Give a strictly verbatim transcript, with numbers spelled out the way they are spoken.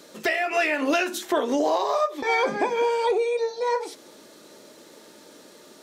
Family and lives for love? He lives